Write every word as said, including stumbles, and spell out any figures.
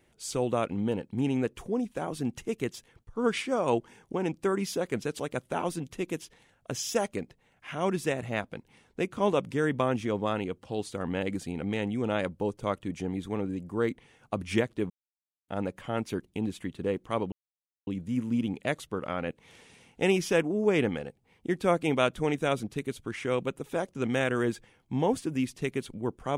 sold out in a minute, meaning that twenty thousand tickets per show went in thirty seconds. That's like one thousand tickets a second. How does that happen? They called up Gary Bongiovanni of Polestar magazine, a man you and I have both talked to, Jim. He's one of the great objective on the concert industry today, probably the leading expert on it. And he said, well, wait a minute. You're talking about twenty thousand tickets per show, but the fact of the matter is most of these tickets were probably